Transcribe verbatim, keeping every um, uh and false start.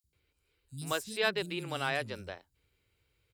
मस्सेआ दे दिन मनाया जंदा ऐ।